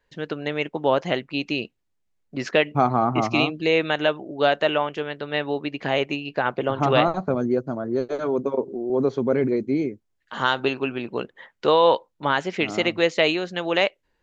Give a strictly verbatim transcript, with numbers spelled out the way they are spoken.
इसमें तुमने मेरे को बहुत हेल्प की थी, जिसका हाँ हाँ हाँ हाँ। स्क्रीन प्ले मतलब हुआ था लॉन्च में, तुम्हें वो भी दिखाई थी कि कहाँ पे लॉन्च हाँ हुआ है। हाँ समझ गया समझ गया, वो तो वो तो सुपर हिट गई थी। हाँ बिल्कुल बिल्कुल। तो वहां से फिर से हाँ रिक्वेस्ट आई है, उसने बोला है